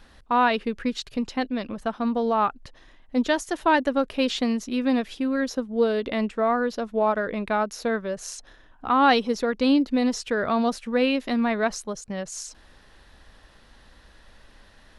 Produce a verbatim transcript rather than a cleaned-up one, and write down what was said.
I, who preached contentment with a humble lot, and justified the vocations even of hewers of wood and drawers of water in God's service, I, his ordained minister, almost rave in my restlessness.